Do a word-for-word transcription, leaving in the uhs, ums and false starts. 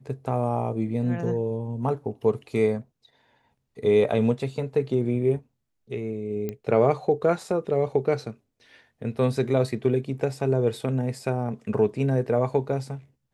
estaba de verdad. viviendo mal, pues, porque eh, hay mucha gente que vive eh, trabajo, casa, trabajo, casa. Entonces, claro, si tú le quitas a la persona esa rutina de trabajo, casa,